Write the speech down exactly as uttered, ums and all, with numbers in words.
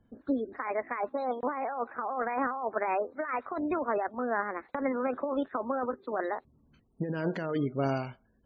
จีบขายก็ขายแพงไว้ออกเขาออกได้เขาออกบ่ได้หลายคนอยู่เขาอยากเมื่อหั่นน่ะถ้ามันบ่เป็นโควิดเขาเมื่อบ่ส่วนแล้วยะนางกล่าวอีกว่า